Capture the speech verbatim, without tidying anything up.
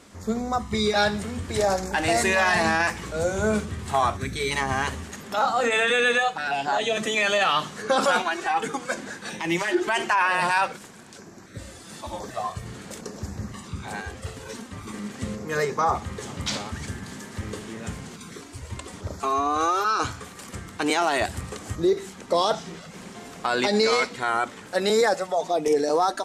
เพิ่งมาเปลี่ยนเพิ่งเปลี่ยนอันนี้เสื้อนะฮะเออถอดเมื่อกี้นะฮะแล้วเดี๋ยวเดี๋ยวเดี๋ยวแล้วโยนทิ้งกันเลยเหรอช่างมันครับอันนี้แว่นตานะครับโอ้โหหล่อมีอะไรอีกเปล่าอ๋ออันนี้อะไรอ่ะลิปก๊อตอันนี้ครับอันนี้อยากจะบอกก่อนอื่นเลยว่า